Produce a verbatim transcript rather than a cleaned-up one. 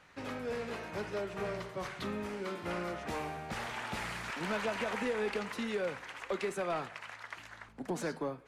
de la joie, partout il y a de la joie. Vous m'avez regardé avec un petit... Euh... Ok, ça va. Vous pensez à quoi?